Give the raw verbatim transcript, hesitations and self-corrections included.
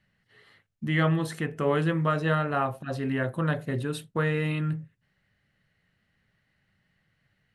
Digamos que todo es en base a la facilidad con la que ellos pueden